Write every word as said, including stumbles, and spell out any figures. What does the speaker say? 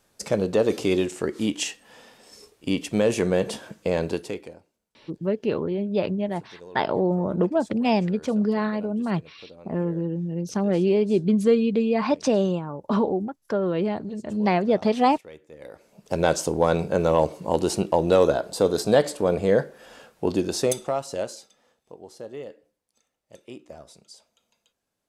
It's kind of dedicated for each each measurement and to take a với kiểu dạng như là tại ồ đúng là cái ngàn cái trông gai luôn mày. Ừ, xong rồi gì, gì Binz đi hát chèo, ồ mắc cười ha. Nào giờ thấy rap. And that's the one, and then I'll I'll just I'll know that. So this next one here, we'll do the same process, but we'll set it at eight thousandths.